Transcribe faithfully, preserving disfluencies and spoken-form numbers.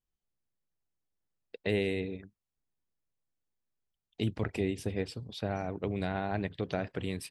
Eh, ¿Y por qué dices eso? O sea, una anécdota de experiencia.